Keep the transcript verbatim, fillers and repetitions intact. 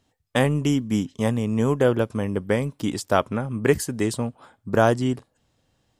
N D B यानी new development bank की स्थापना ब्रिक्स देशों ब्राजील,